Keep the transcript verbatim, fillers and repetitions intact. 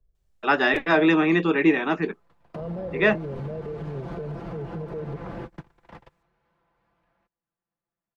चला जाएगा अगले महीने, तो रेडी रहना फिर। हाँ मैं ठीक है। रेडी हूँ, मैं रेडी हूँ, तो इसमें इसमें कोई